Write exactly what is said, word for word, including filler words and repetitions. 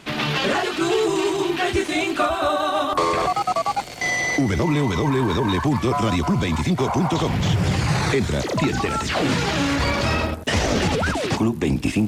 Radio Club veinticinco. doble u doble u doble u punto radio club veinticinco punto com. Entra y entérate. Club veinticinco.